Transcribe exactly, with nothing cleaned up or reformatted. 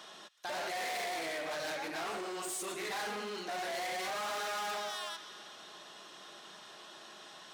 तदेव लग्नं सुधिरं तदेव